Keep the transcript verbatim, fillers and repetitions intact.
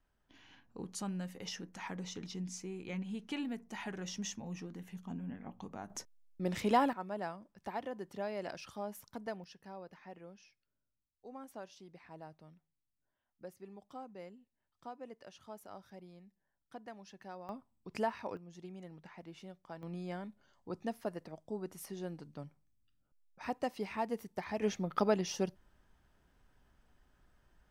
وتصنف إيش هو التحرش الجنسي. يعني هي كلمة تحرش مش موجودة في قانون العقوبات. من خلال عملها تعرضت رايا لأشخاص قدموا شكاوى تحرش وما صار شي بحالاتهم، بس بالمقابل قابلت أشخاص آخرين قدموا شكاوى وتلاحقوا المجرمين المتحرشين قانونياً وتنفذت عقوبة السجن ضدهم. وحتى في حادث التحرش من قبل الشرطة